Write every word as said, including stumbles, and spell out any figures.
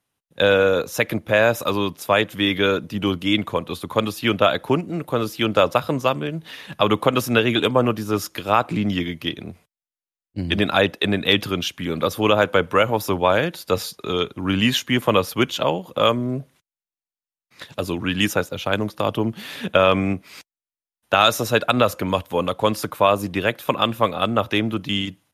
äh, Second Pass, also Zweitwege, die du gehen konntest. Du konntest hier und da erkunden, du konntest hier und da Sachen sammeln, aber du konntest in der Regel immer nur dieses Geradlinie gehen. Mhm. In den alt, in den älteren Spielen. Und das wurde halt bei Breath of the Wild, das äh, Release-Spiel von der Switch auch, ähm, also Release heißt Erscheinungsdatum, ähm, da ist das halt anders gemacht worden. Da konntest du quasi direkt von Anfang an, nachdem du die